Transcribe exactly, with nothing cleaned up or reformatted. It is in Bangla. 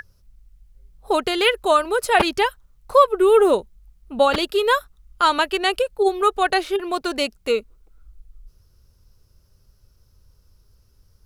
হোটেলের কর্মচারীটা খুব রূঢ়, বলে কিনা আমাকে নাকি কুমড়োপটাশের মতো দেখতে।